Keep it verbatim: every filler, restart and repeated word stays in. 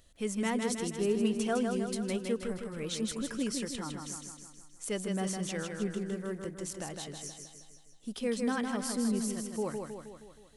"His Majesty bade me tell you to make your preparations quickly, Sir Thomas," said the messenger who delivered the dispatches. "He cares not how soon you set forth.